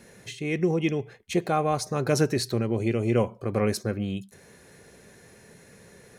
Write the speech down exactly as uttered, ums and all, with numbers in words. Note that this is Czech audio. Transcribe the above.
Ještě jednu hodinu čeká vás na Gazetisto nebo Hero Hero. Probrali jsme v ní